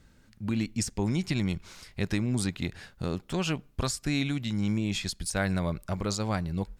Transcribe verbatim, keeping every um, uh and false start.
были исполнителями этой музыки тоже простые люди, не имеющие специального образования. Но